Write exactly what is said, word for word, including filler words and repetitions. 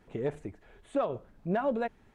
Okay, f six. So now black